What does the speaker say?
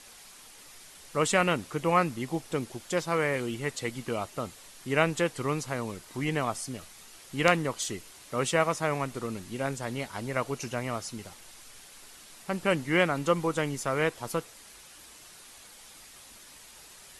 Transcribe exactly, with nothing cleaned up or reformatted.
러시아는 그동안 미국 등 국제사회에 의해 제기되었던 이란제 드론 사용을 부인해왔으며 이란 역시 러시아가 사용한 드론은 이란산이 아니라고 주장해왔습니다. 한편 유엔 안전보장이사회 다섯